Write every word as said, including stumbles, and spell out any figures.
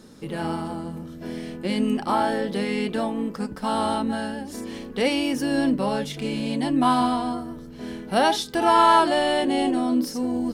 Dag. In all de donke kamers, de zön bald schenen mach, her strahlen in uns Hus.